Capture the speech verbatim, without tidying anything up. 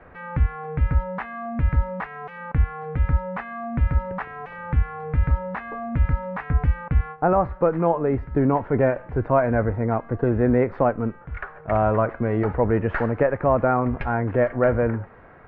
And last but not least, do not forget to tighten everything up, because in the excitement, uh, like me, you'll probably just want to get the car down and get revving